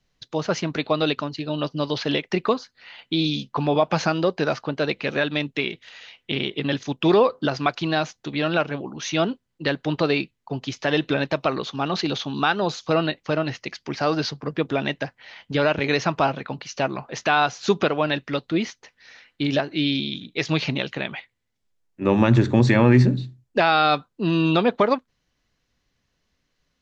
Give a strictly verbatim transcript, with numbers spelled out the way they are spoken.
esposa siempre y cuando le consiga unos nodos eléctricos y como va pasando te das cuenta de que realmente eh, en el futuro las máquinas tuvieron la revolución de al punto de conquistar el planeta para los humanos y los humanos fueron, fueron este, expulsados de su propio planeta y ahora regresan para reconquistarlo. Está súper bueno el plot twist y, la, y es muy genial, créeme. No manches, ¿cómo se llama, dices? Ah, mm, no me acuerdo,